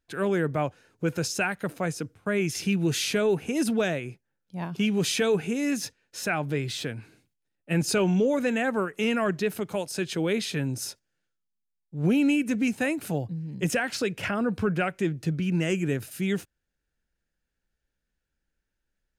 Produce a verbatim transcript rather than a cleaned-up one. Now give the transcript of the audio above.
earlier about with the sacrifice of praise, he will show his way. Yeah. He will show his salvation. And so more than ever in our difficult situations, we need to be thankful. Mm-hmm. It's actually counterproductive to be negative, fearful.